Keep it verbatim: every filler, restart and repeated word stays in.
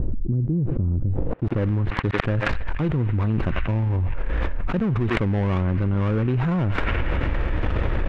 My dear father, he said, much distressed, I don't mind at all. I don't wish for more honour than I already have.